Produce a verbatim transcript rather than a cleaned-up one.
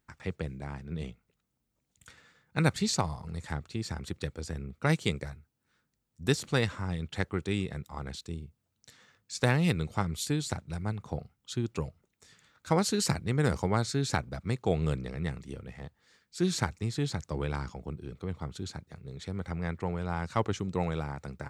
ให้เป็นได้นั่นเองอันดับที่สองนะครับที่ สามสิบเจ็ดเปอร์เซ็นต์ ใกล้เคียงกัน display high integrity and honesty แสดงให้เห็นถึงความซื่อสัตย์และมั่นคงซื่อตรงคำว่าซื่อสัตย์นี่ไม่ได้หมายความว่าซื่อสัตย์แบบไม่โกงเงินอย่างนั้นอย่างเดียวนะฮะซื่อสัตย์นี่ซื่อสัตย์ต่อเวลาของคนอื่นก็เป็นความซื่อสัตย์อย่างหนึ่งเช่นมาทำงานตรงเวลาเข้าประชุมตรงเวลาต่